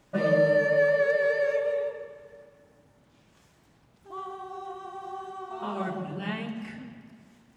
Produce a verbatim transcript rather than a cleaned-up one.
Our blank